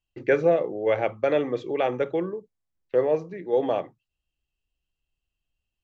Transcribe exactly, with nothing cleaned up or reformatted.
كذا وهبقى انا المسؤول عن ده كله، فاهم قصدي، واقوم اعمل.